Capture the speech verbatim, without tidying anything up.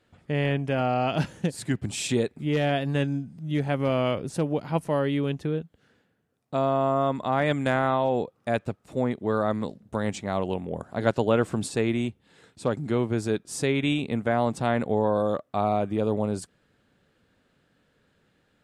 And uh, scooping shit. Yeah, and then you have a. So, wh- how far are you into it? Um, I am now at the point where I'm branching out a little more. I got the letter from Sadie, so I can go visit Sadie in Valentine, or uh, the other one is